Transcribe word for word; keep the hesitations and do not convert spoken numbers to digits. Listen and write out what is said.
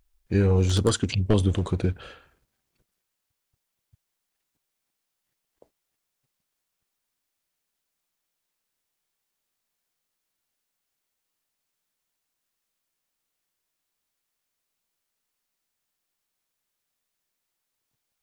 Et euh, je sais pas ce que tu en penses de ton côté.